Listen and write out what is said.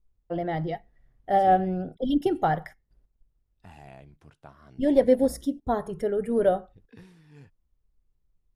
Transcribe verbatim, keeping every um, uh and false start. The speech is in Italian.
alle medie. Sì. Ehm, i Linkin Park. È Io li importante. avevo skippati, te lo giuro.